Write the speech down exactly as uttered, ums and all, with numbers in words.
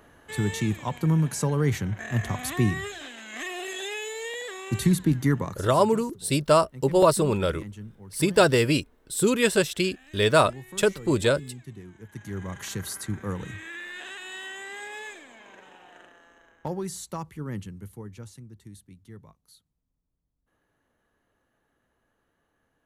to achieve optimum acceleration and top speed. The two-speed gearbox. రాముడు, సీత ఉపవాసం ఉన్నారు. సీతాదేవి సూర్య షష్ఠి లేదా ఛత్ పూజ. Always stop your engine before adjusting the two-speed gearbox.